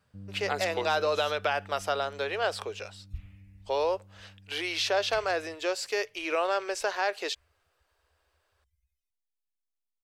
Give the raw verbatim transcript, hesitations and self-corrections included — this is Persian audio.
که انقدر آدم بد مثلا داریم از کجاست؟ خب ریشش هم از اینجاست که ایران هم مثل هر کشور